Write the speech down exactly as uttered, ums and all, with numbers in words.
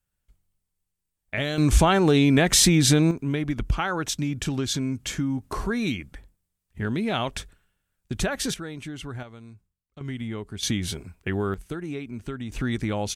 And finally, next season, maybe the Pirates need to listen to Creed. Hear me out. The Texas Rangers were having a mediocre season. They were thirty-eight and thirty-three at the All-Star